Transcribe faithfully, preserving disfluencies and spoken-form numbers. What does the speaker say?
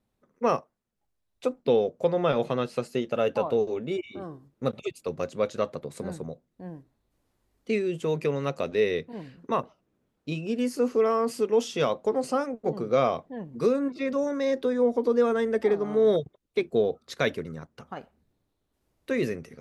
まあ、ちょっとこの前お話しさせていただいた通はい。うり、ん。まあ、ドイツとバチバチだったと、そうん。もそも。うん。っていう状況の中で、うん。まあ、イギリス、フランス、ロシア、このさん国うん。がうん。軍事同盟というほどではないんだけれどうん。も、結構近い距離にあったはい。という前提が